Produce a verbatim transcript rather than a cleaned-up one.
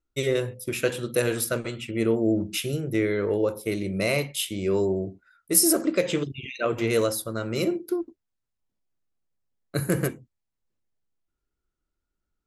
que o chat do Terra justamente virou o Tinder ou aquele Match ou esses aplicativos em geral de relacionamento.